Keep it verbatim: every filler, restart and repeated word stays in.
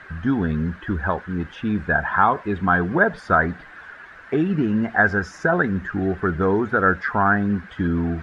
doing to help me achieve that? How is my website aiding as a selling tool for those that are trying to